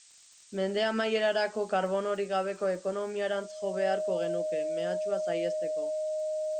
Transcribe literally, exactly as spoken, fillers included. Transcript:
Mende amaierarako karbonorik gabeko ekonomiarantz jo beharko genuke, mehatxua saihesteko.